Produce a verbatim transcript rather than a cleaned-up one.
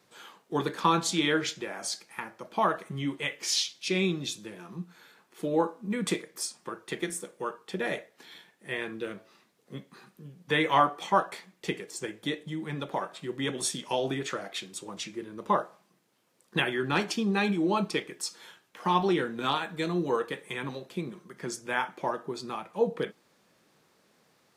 or the concierge desk at the park, and you exchange them for new tickets, for tickets that work today. And uh, they are park tickets. They get you in the park. You'll be able to see all the attractions once you get in the park. Now, your nineteen ninety-one tickets probably are not going to work at Animal Kingdom because that park was not open.